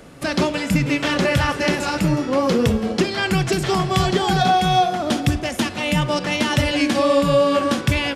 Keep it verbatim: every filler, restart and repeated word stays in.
Como el sitio y me relates a tu modo. Y en las noches como yo, fuiste esa aquella botella de licor.